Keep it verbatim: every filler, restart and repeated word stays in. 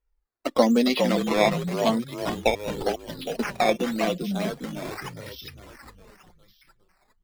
A combination of rock, punk, and pop. This album made the night.